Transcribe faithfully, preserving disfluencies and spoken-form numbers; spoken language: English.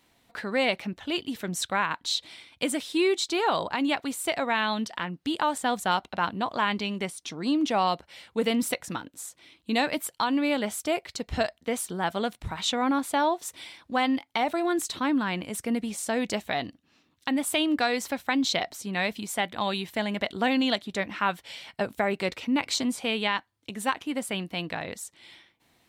career completely from scratch is a huge deal, and yet we sit around and beat ourselves up about not landing this dream job within six months. You know, it's unrealistic to put this level of pressure on ourselves when everyone's timeline is going to be so different. And the same goes for friendships. You know, if you said, oh, you're feeling a bit lonely, like you don't have a very good connections here yet, exactly the same thing goes.